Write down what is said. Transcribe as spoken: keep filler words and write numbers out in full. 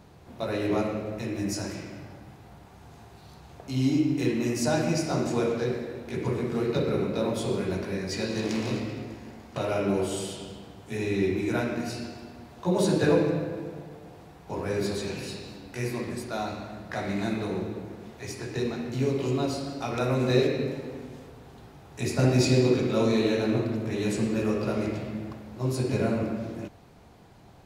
para llevar el mensaje. Y el mensaje es tan fuerte que, por ejemplo, ahorita preguntaron sobre la credencial del I N E para los eh, migrantes. ¿Cómo se enteró? Por redes sociales, que es donde está caminando este tema. Y otros más hablaron de él. Están diciendo que Claudia ya ganó, que ya es un mero trámite. ¿Dónde se enteraron?